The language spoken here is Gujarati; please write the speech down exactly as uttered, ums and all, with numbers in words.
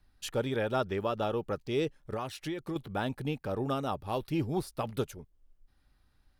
કરી રહેલા દેવાદારો પ્રત્યે રાષ્ટ્રીયકૃત બેંકની કરુણાના અભાવથી હું સ્તબ્ધ છું.